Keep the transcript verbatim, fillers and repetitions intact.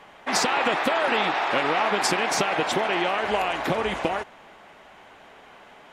Inside the thirty, and Robinson inside the twenty-yard line. Cody Barton.